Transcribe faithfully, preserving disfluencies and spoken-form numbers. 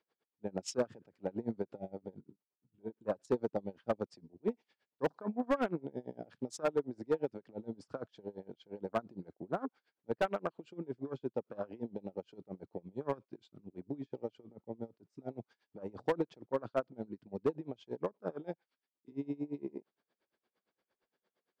לנסח את הכללים ולעצב את המרחב הציבורי, תוך כמובן הכנסה למסגרת וכללי משחק שרלוונטיים לכולם, וכאן אנחנו שוב נפגוש את הפערים בין הרשויות המקומיות, יש לנו ריבוי של רשויות מקומיות אצלנו, והיכולת של כל אחת מהן להתמודד עם השאלות האלה, היא